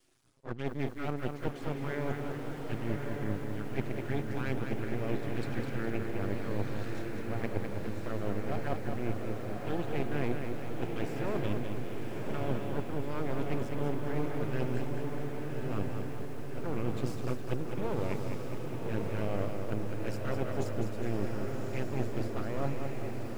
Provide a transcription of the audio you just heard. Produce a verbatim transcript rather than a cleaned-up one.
Or maybe you've gone on a trip somewhere and you, you, you're making a great time, but you realize you missed your turn and you gotta go back and start over. That happened to me Thursday night with my sermon. Uh, working along, everything's going great, but then, um, I don't know, it just I didn't feel right. And, uh, and I started listening to Anthony's Messiah.